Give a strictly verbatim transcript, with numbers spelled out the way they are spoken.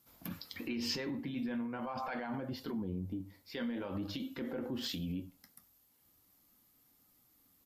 Esse utilizzano una vasta gamma di strumenti, sia melodici che percussivi.